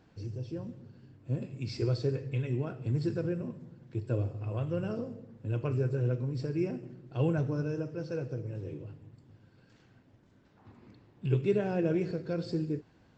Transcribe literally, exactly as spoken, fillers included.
licitación, ¿eh? y se va a hacer en, igual, en ese terreno que estaba abandonado, en la parte de atrás de la comisaría, a una cuadra de la plaza de la terminal de Aiguá. Lo que era la vieja cárcel de